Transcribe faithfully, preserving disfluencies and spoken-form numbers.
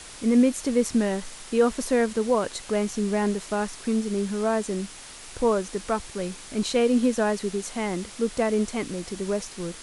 In the midst of this mirth, the officer of the watch, glancing round the fast crimsoning horizon, paused abruptly, and shading his eyes with his hand, looked out intently to the westward.